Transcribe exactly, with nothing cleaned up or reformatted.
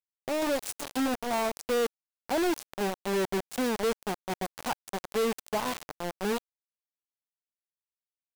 all the summer lasted, unexpectedly the two listened to the cut of these back on me.